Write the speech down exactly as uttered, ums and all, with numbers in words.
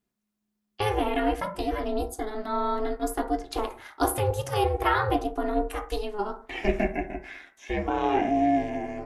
È vero, infatti io all'inizio non ho, non ho saputo, cioè ho sentito entrambe, tipo non capivo. Sì, ma eh,